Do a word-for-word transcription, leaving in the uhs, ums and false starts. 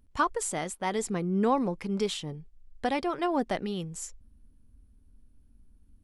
Papa says that is my normal condition, but I don't know what that means.